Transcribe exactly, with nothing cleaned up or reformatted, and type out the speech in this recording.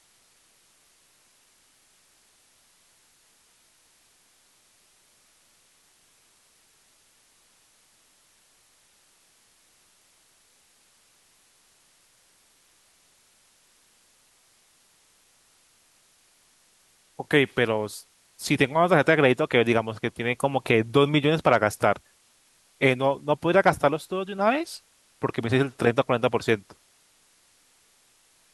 Ok, pero s- si tengo una tarjeta de crédito que digamos que tiene como que dos millones para gastar, eh, no, no podría gastarlos todos de una vez porque me dice el treinta o cuarenta por ciento.